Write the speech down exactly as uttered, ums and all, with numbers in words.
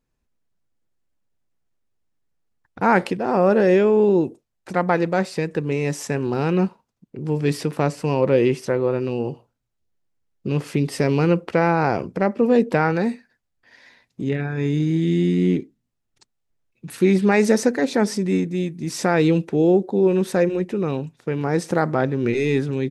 Ah, que da hora. Eu trabalhei bastante também essa semana. Vou ver se eu faço uma hora extra agora no, no fim de semana pra, pra aproveitar, né? E aí fiz mais essa questão assim de, de, de sair um pouco. Eu não saí muito, não. Foi mais trabalho mesmo.